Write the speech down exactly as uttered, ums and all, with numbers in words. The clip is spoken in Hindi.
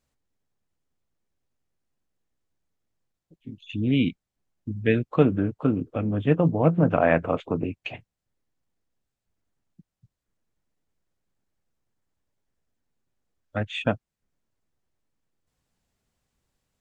जी, बिल्कुल, बिल्कुल, और मुझे तो बहुत मजा आया था उसको देख के। अच्छा।